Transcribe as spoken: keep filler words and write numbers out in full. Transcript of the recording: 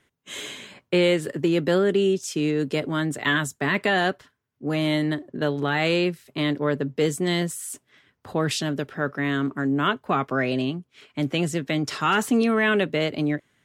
is the ability to get one's ass back up when the life and or the business portion of the program are not cooperating and things have been tossing you around a bit and you're